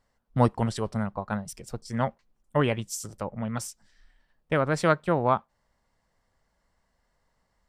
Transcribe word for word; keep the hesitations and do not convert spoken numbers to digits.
もう一個の仕事なのかわからないですけど、そっちのをやりつつだと思います。で、私は今日は、